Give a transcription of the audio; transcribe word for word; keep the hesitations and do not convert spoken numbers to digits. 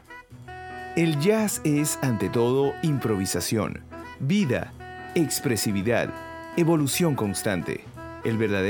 El jazz es, ante todo, improvisación, vida, expresividad, evolución constante. El verdadero